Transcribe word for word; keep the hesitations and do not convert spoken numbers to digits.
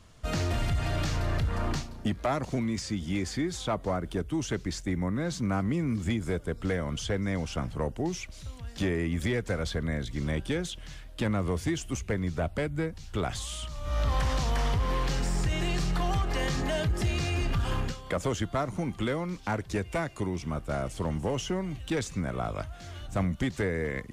Υπάρχουν εισηγήσεις από αρκετούς επιστήμονες να μην δίδεται πλέον σε νέους ανθρώπους και ιδιαίτερα σε νέες γυναίκες και να δοθεί στους πενήντα πέντε πλας. Καθώς υπάρχουν πλέον αρκετά κρούσματα θρομβώσεων και στην Ελλάδα. Θα μου πείτε,